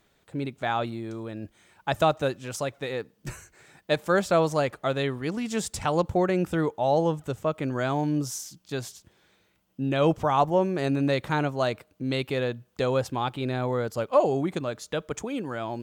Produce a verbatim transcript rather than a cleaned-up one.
comedic value. And I thought that just like the, it, at first I was like, are they really just teleporting through all of the fucking realms? Just no problem. And then they kind of like make it a Deus Machina where it's like, oh, we can like step between realms.